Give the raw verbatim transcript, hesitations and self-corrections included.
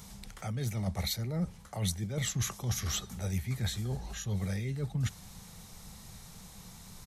A més de la parcel·la, els diversos cossos d'edificació sobre ella construïts.